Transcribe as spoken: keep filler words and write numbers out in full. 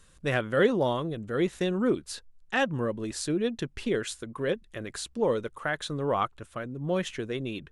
They have very long and very thin roots, admirably suited to pierce the grit and explore the cracks in the rock to find the moisture they need.